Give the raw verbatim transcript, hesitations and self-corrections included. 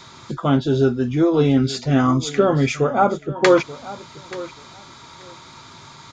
The consequences of the Julianstown skirmish were out of proportion.